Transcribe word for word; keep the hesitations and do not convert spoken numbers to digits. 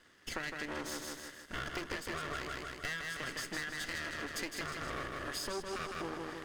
distracting us. Uh, I think that's why like apps like Snapchat or TikTok are so popular.